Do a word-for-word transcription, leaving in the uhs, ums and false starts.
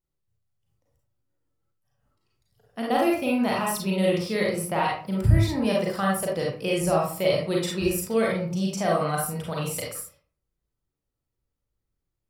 Another thing that has to be noted here is that in Persian we have the concept of izafe, which we explore in detail in lesson twenty-six.